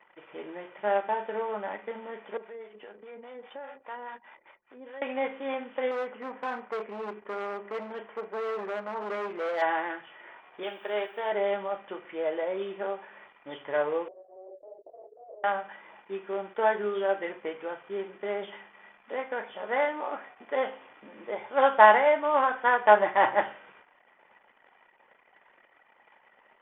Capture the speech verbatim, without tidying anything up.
Que nuestra patrona, que nuestro pecho tiene cerca, y reine siempre el triunfante Cristo, que nuestro pueblo noble y leal. Siempre seremos tus fieles hijos, nuestra boca, y con tu ayuda perpetua siempre recocharemos, de, derrotaremos a Satanás.